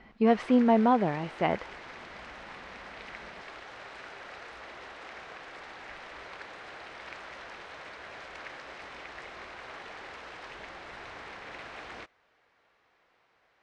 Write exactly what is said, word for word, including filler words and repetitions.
"You have seen my mother," I said.